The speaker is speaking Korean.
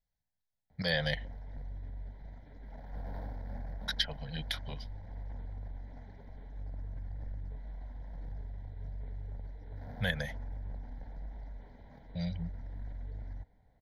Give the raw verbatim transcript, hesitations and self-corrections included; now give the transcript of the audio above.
네네. 그쵸. 유튜브. 네네. 음.